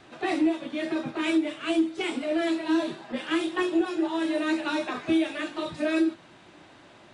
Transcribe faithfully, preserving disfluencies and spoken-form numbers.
แต่เนี่ยไปเยี่ยมกับไตเนี่ยไอ้แจ๊ะยังไงก็ได้เนี่ยไอ้ตั้งรอบรอยังไงก็ได้กับปีอย่างนั้นตบเชิญ